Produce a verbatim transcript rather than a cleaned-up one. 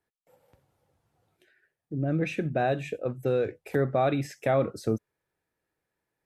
The membership badge of the Kiribati Scout Association.